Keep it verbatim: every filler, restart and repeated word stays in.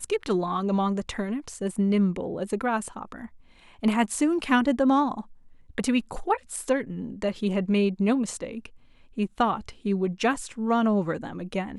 skipped along among the turnips as nimble as a grasshopper, and had soon counted them all. But to be quite certain that he had made no mistake, he thought he would just run over them again.